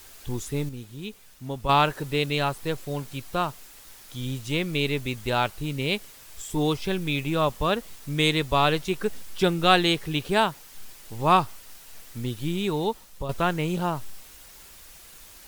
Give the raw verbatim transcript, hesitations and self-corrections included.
तुसें मिगी मबारख देने आस्तै फोन कीता की जे मेरे विद्यार्थी ने सोशल मीडिया उप्पर मेरे बारे च इक चंगा लेख लिखेआ? वाह्, मिगी ओह् पता नेईं हा।